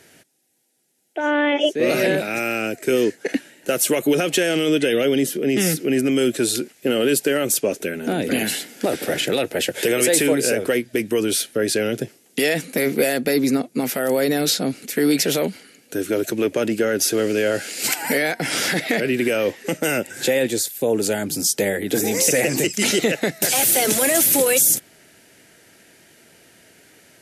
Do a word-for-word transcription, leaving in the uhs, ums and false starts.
Bye. See ya. Ah, cool. That's rock. We'll have Jay on another day, right? When he's when he's mm. when he's in the mood, because you know it is they're on spot there now. Oh, yeah. A lot of pressure. A lot of pressure. They're going to be two uh, great big brothers very soon, aren't they? Yeah, they've uh, baby's not not far away now, so three weeks or so. They've got a couple of bodyguards, whoever they are. Yeah. Ready to go. Jay will just fold his arms and stare. He doesn't even say anything. F M one oh four